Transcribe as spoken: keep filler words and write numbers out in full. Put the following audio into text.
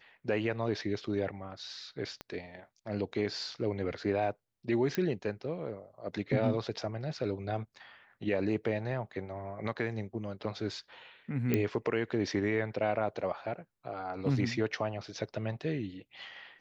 De ahí ya no decidí estudiar más este, en lo que es la universidad. Digo, hice el intento, eh, apliqué a Ujú, dos exámenes, a la UNAM y al I P N, aunque no, no quedé en ninguno. Entonces, ujú, eh, fue por ello que decidí entrar a trabajar a los ujú. dieciocho años exactamente